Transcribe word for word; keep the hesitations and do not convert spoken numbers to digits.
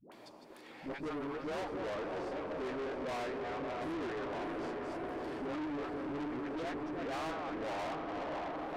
And the result was they rely on material laws. When we reject God's law,